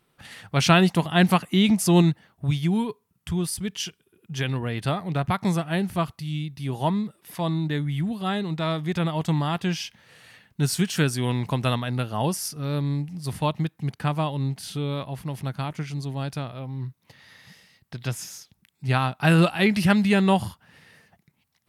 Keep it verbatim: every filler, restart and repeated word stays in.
wahrscheinlich doch einfach irgend so ein Wii U to Switch Generator und da packen sie einfach die, die ROM von der Wii U rein und da wird dann automatisch eine Switch-Version kommt dann am Ende raus, ähm, sofort mit, mit Cover und äh, auf, auf einer Cartridge und so weiter. Ähm, das, ja, also eigentlich haben die ja noch